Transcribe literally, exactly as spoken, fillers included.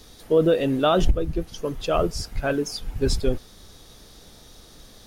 It was further enlarged by gifts from Charles Callis Western.